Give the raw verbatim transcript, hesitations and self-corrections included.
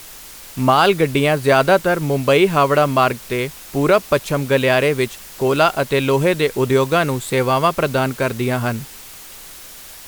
ਮਾਲ ਗੱਡੀਆਂ ਜ਼ਿਆਦਾਤਰ ਮੁੰਬਈ ਹਾਵੜਾ ਮਾਰਗ ਤੇ ਪੂਰਬ ਪੱਛਮ ਗਲਿਆਰੇ ਵਿੱਚ ਕੋਲਾ ਅਤੇ ਲੋਹੇ ਦੇ ਉਦਯੋਗਾਂ ਨੂੰ ਸੇਵਾਵਾਂ ਪ੍ਰਦਾਨ ਕਰਦੀਆਂ ਹਨ।